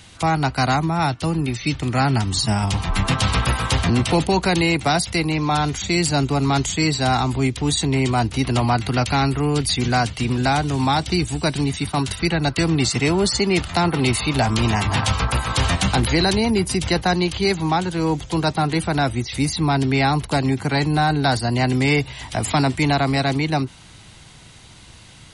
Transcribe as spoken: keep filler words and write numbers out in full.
fanakarama ataony fitondrana amin'izao. Ny popoka ny basy teny Mandro Seza, Andohany Mandro Seza, Ambohiposy manodidina ao Malotolakandro, Jiolahy Dimila no maty vokatry ny fifampitovirana teo amin'izy ireo sy ny mpitandro ny filaminana. Anvelany ny tsidika tany Kiev maly ireo mpitondra tandrefana vitsivitsy manome antoka ny Ukraine, laza ny anome fanampiana ara-miaramila